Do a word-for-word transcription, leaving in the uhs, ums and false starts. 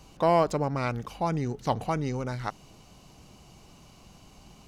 ก็จะประมาณข้อนิ้วสองข้อนิ้วนะครับ